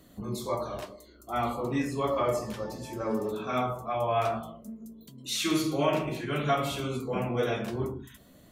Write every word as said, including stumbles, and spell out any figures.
glutes workout. Uh, for these workouts in particular, we will have our shoes on. If you don't have shoes on, well and good.